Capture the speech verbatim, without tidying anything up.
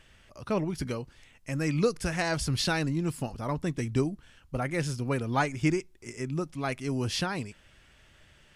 a couple of weeks ago, and they look to have some shiny uniforms. I don't think they do, but I guess it's the way the light hit it. It looked like it was shiny.